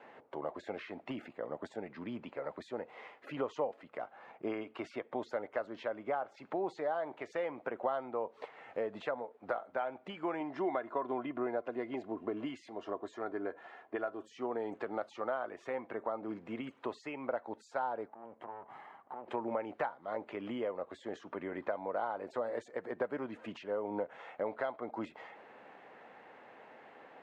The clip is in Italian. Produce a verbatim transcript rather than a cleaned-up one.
una questione scientifica, una questione giuridica, una questione filosofica eh, che si è posta nel caso di Charlie Gard, si pose anche sempre quando, eh, diciamo, da, da Antigone in giù, ma ricordo un libro di Natalia Ginzburg bellissimo sulla questione del, dell'adozione internazionale, sempre quando il diritto sembra cozzare contro, contro l'umanità, ma anche lì è una questione di superiorità morale, insomma è, è, è davvero difficile, è un, è un campo in cui